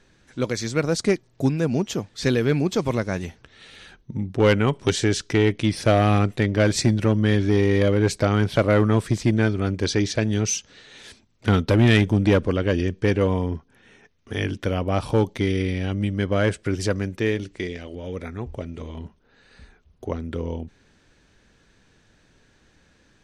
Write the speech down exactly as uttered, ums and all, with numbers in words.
Lo que sí es verdad es que cunde mucho, se le ve mucho por la calle. Bueno, pues es que quizá tenga el síndrome de haber estado encerrado en una oficina durante seis años. Bueno, también hay cundía por la calle, pero el trabajo que a mí me va es precisamente el que hago ahora, ¿no? Cuando, cuando